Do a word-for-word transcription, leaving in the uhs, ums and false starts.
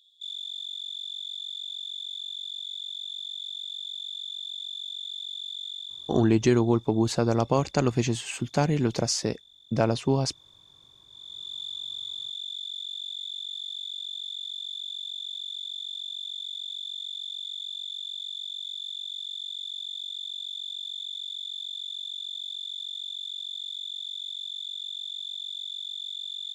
Un leggero colpo bussato alla porta lo fece sussultare e lo trasse dalla sua